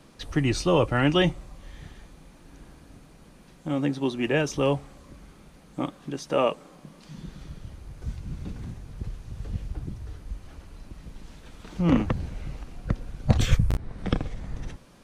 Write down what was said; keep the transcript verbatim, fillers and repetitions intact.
It's pretty slow apparently. I don't think it's supposed to be that slow. Oh, it just stopped. Hmm.